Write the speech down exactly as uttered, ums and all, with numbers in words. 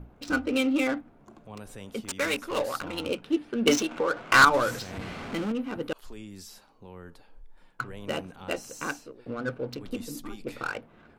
something in here. Want to thank it's you. It's very cool. I mean, it keeps them busy for hours. And when you have a dog, please, Lord, reign that's, in us. That's absolutely wonderful to Would keep them speak occupied.